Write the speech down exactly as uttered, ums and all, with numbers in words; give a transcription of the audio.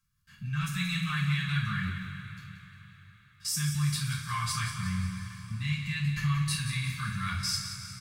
Nothing in my hand I bring, simply to the cross I cling. Naked come to thee for rest.